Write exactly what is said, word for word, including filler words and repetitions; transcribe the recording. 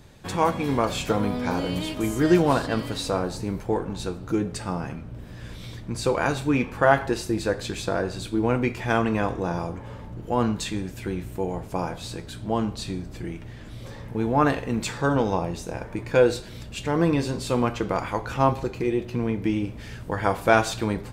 Talking about strumming patterns, we really want to emphasize the importance of good time. And so as we practice these exercises, we want to be counting out loud. One, two, three, four, five, six. One, two, three. We want to internalize that, because strumming isn't so much about how complicated can we be or how fast can we play.